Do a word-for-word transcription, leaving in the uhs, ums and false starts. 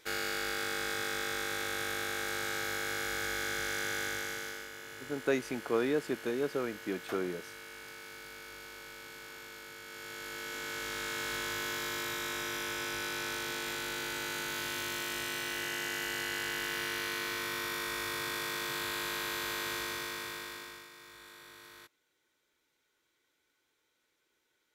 setenta y cinco días, siete días o veintiocho días.